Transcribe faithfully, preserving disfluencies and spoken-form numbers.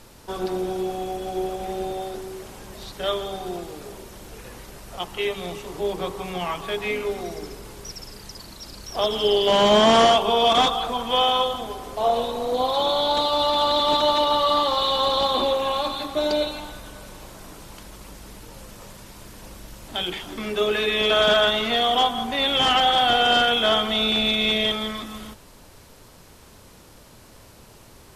استووا أقيموا صفوفكم واعتدلوا. الله أكبر الله أكبر. الحمد لله رب العالمين.